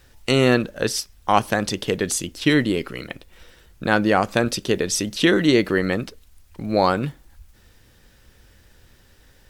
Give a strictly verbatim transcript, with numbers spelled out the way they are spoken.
and an authenticated security agreement. Now, the authenticated security agreement, one,